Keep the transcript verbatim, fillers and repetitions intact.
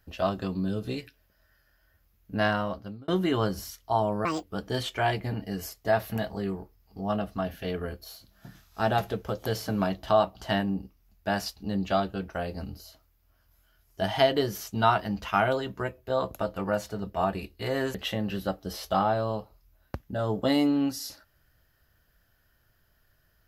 Ninjago movie. Now, the movie was alright, but this dragon is definitely one of my favorites. I'd have to put this in my top ten best Ninjago dragons. The head is not entirely brick built, but the rest of the body is. It changes up the style. No wings.